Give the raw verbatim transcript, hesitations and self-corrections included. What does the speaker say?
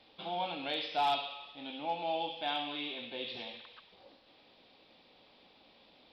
Born and raised up in a normal family in Beijing.